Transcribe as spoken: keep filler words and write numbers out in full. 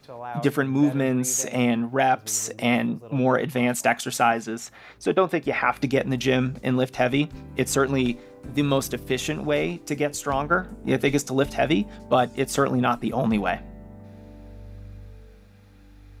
different movements and reps and more advanced exercises. So don't think you have to get in the gym and lift heavy. It's certainly the most efficient way to get stronger, I think, is to lift heavy, but it's certainly not the only way.